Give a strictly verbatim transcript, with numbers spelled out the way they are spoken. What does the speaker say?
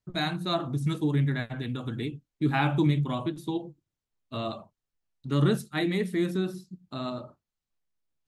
banks are business oriented at the end of the day. You have to make profit. So uh, the risk I may face is uh,